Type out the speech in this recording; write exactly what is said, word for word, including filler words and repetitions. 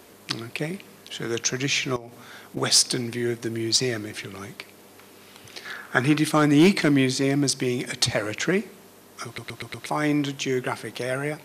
Okay? So the traditional Western view of the museum, if you like. And he defined the eco-museum as being a territory, a defined geographic area,